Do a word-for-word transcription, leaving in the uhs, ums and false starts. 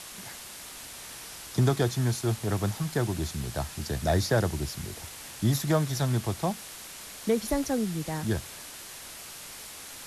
김덕기 아침 뉴스 여러분 함께하고 계십니다. 이제 날씨 알아보겠습니다. 이수경 기상 리포터. 네, 기상청입니다. 예.